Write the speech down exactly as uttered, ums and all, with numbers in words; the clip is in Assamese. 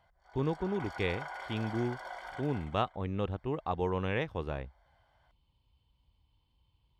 কোনো কোনো লোকে শিংবোৰ সোণ বা অন্য ধাতুৰ আৱৰণেৰে সজায়।